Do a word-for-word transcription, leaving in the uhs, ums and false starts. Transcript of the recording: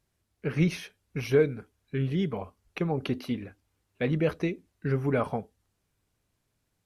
Riche, jeune, libre, que manquait-il? La liberté, je vous la rends.